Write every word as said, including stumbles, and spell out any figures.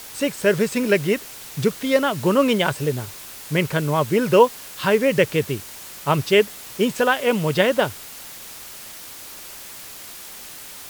Shake servicing ᱞᱟᱹᱜᱤᱫ ᱡᱩᱠᱛᱤᱭᱟᱱᱟᱜ ᱜᱚᱱᱚᱝ ᱤᱧ ᱟᱸᱥ ᱞᱮᱱᱟ, ᱢᱮᱱᱠᱷᱟᱱ ᱱᱚᱶᱟ ᱵᱤᱞ ᱫᱚ ᱦᱟᱭᱣᱭᱮ ᱰᱟᱹᱠᱟᱹᱛᱤ ! ᱟᱢ ᱪᱮᱫ ᱤᱧ ᱥᱟᱞᱟᱜ ᱮᱢ ᱢᱚᱡᱟᱭᱮᱫᱟ ?